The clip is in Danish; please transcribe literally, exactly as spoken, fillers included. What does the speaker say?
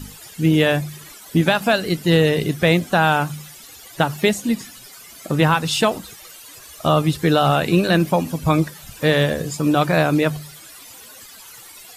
Vi, øh, vi er i hvert fald et, øh, et band, der, der er festligt, og vi har det sjovt, og vi spiller en eller anden form for punk, øh, som nok er mere